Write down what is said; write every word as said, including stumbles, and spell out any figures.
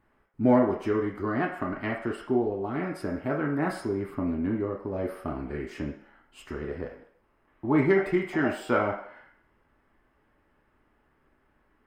More with Jody Grant from After School Alliance and Heather Nestle from the New York Life Foundation straight ahead. We hear teachers uh,